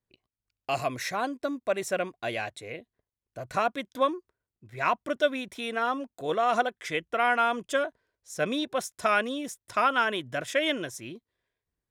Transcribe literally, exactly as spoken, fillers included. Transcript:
अहं शान्तं परिसरम् अयाचे, तथापि त्वं व्यापृतवीथीनां कोलाहलक्षेत्राणां च समीपस्थानि स्थानानि दर्शयन् असि।